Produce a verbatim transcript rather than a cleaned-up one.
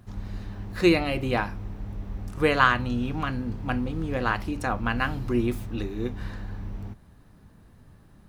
คือยังไงดีอะเวลานี้มันมันไม่มีเวลาที่จะมานั่งบรีฟหรือ